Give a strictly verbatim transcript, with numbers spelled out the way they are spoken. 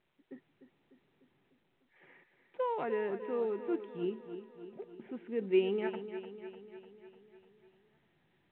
Tô, olha, tô, tô aqui, sossegadinha.